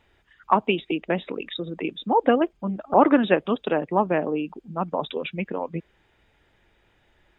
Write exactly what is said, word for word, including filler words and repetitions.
attīstīt veselīgas uzvedības modeli un organizēt un uzturēt labvēlīgu un atbalstošu mikrobitu.